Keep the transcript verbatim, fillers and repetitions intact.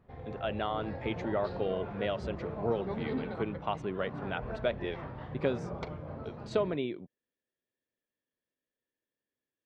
a non-patriarchal, male-centric worldview and couldn't possibly write from that perspective because so many